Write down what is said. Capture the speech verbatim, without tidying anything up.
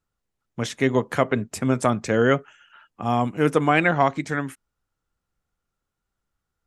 Mushkegowuk Cup in Timmins, Ontario. Um, it was a minor hockey tournament